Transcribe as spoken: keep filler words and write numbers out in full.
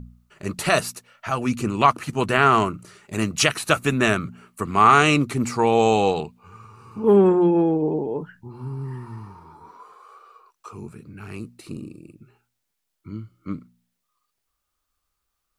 and test how we can lock people down and inject stuff in them for mind control. Ooh. Ooh. COVID nineteen. Mm-hmm.